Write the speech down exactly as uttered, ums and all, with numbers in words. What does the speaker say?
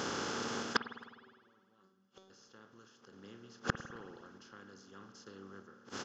established the Navy's patrol on China's Yangtze River.